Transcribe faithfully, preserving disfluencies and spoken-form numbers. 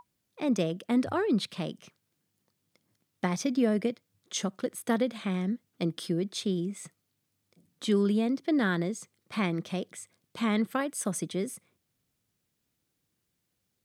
and egg and orange cake. Battered yogurt, chocolate-studded ham and cured cheese. Julienne bananas, pancakes, pan-fried sausages,